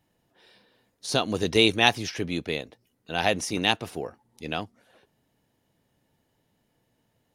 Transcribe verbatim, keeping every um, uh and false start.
something with a Dave Matthews tribute band, and I hadn't seen that before, you know?